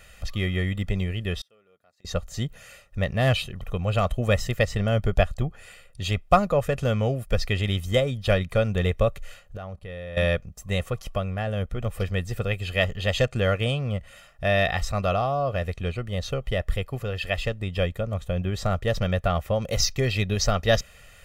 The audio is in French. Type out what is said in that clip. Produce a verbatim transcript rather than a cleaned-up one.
Parce qu'il y, y a eu des pénuries de ça là, quand c'est sorti. Maintenant, je, en tout cas, moi, j'en trouve assez facilement un peu partout. J'ai pas encore fait le move parce que j'ai les vieilles Joy-Con de l'époque. Donc, euh, des fois, qui pognent mal un peu. Donc, faut, je me dis, il faudrait que je ra- j'achète le ring euh, à cent dollars avec le jeu, bien sûr. Puis après coup, il faudrait que je rachète des Joy-Con. Donc, c'est un deux cents dollars me mettre en forme. Est-ce que j'ai deux cents dollars